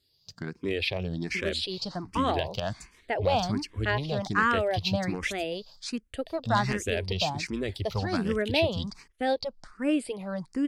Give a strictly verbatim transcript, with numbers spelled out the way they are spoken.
kötni, és előnyösebb díleket. Mert hogy, hogy mindenkinek egy kicsit most nehezebb, és, és mindenki próbál egy kicsit